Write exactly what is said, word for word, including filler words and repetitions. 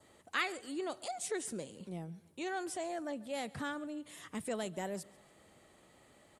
I, you know, interests me. Yeah. You know what I'm saying? Like, yeah, comedy, I feel like that is